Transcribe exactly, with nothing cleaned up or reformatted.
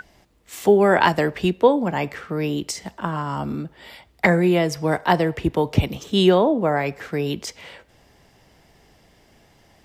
for other people, when I create um, areas where other people can heal, where I create